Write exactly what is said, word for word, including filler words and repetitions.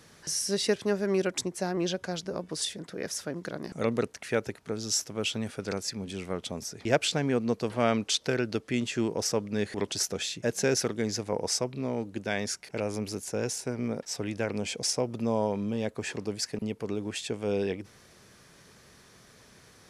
z sierpniowymi rocznicami, że każdy obóz świętuje w swoim gronie. Robert Kwiatek, prezes Stowarzyszenia Federacji Młodzieży Walczącej. Ja przynajmniej odnotowałem cztery do pięciu osobnych uroczystości. E C S organizował osobno, Gdańsk razem z E C S-em, Solidarność osobno, my jako środowisko niepodległościowe jak